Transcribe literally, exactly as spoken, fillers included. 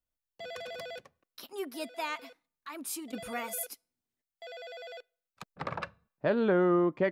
Can you get that? I'm too depressed. Hello, can